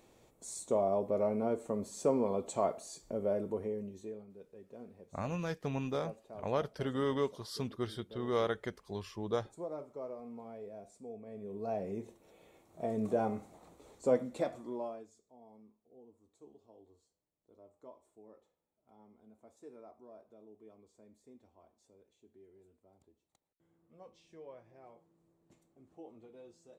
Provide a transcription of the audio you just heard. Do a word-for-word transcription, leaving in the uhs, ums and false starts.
style, but I know from similar types available here in New Zealand that they don't have. Анын айтымында алар тиргөөгө кысым көрсөтүүгө аракет кылышууда. It's what I've got on my uh, small manual lathe, and um, so I can capitalize on all of the tool holders that I've got for it, um, and if I set it up right, they'll all be on the same center height, so that should be a real advantage. I'm not sure how important it is that